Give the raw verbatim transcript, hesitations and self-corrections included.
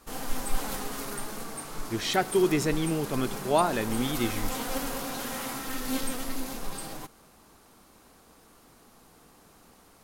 Le Château des Animaux, tome trois, La Nuit des Juifs.